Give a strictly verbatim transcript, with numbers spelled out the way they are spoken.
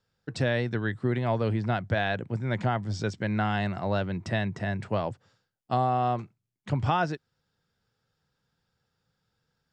forte, the recruiting, although he's not bad. Within the conference, that's been nine, eleven, ten, ten, twelve. Um, composite